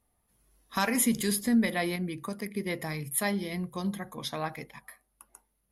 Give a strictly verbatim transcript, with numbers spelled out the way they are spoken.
Jarri zituzten beraien bikotekide eta hiltzaileen kontrako salaketak.